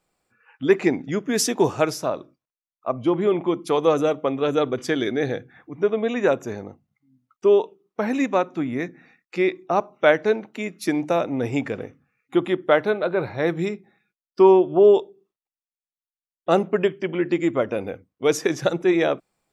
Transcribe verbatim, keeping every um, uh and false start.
लेकिन यूपीएससी को हर साल अब जो भी उनको चौदह हजार पंद्रह हजार बच्चे लेने हैं उतने तो मिल ही जाते हैं ना। तो पहली बात तो ये कि आप पैटर्न की चिंता नहीं करें, क्योंकि पैटर्न अगर है भी तो वो अनप्रेडिक्टेबिलिटी की पैटर्न है। वैसे जानते ही आप